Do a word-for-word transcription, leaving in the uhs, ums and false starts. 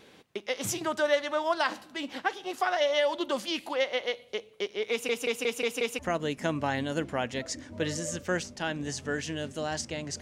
Sim, doutor, olá, tudo bem? Aqui quem fala é o Ludovico. Probably come by in other projects, but is this the first time this version of The Last Gang is